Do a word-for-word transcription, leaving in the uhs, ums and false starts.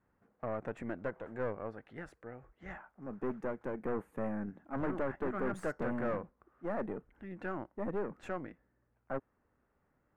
Oh, I thought you meant DuckDuckGo. I was like, yes, bro. Yeah. I'm a big DuckDuckGo fan. I'm like DuckDuckGo. You don't have DuckDuckGo. Yeah, I do. No, you don't. Yeah, I do. Show me. I